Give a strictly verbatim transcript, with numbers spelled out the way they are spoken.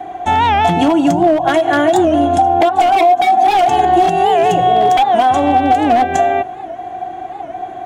อยู่อยู่ไอ้ไอ้จะเอาไปใช้ที่อุตภเปา